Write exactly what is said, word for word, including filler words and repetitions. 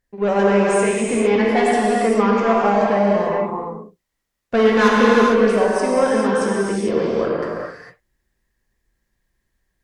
Will and I say you can manifest a weekend mantra all day long, but you're not going to get the results you want unless you do the healing work.